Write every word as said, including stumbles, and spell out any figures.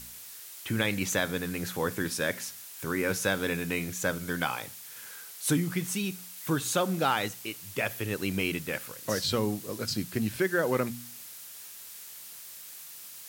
two ninety-seven in innings four through six, three oh seven in innings seven through nine. So you could see for some guys, it definitely made a difference. All right, so uh, let's see. Can you figure out what I'm...